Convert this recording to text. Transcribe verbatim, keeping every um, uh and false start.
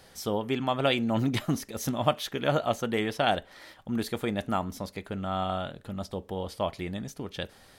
så vill man väl ha in någon ganska snart skulle jag, alltså det är ju så här, om du ska få in ett namn som ska kunna, kunna stå på startlinjen i stort sett.